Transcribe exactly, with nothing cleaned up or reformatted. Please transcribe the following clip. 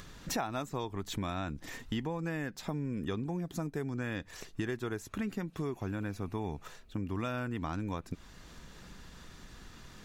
그렇지 않아서 그렇지만 이번에 참 연봉 협상 때문에 이래저래 스프링 캠프 관련해서도 좀 논란이 많은 것 같은.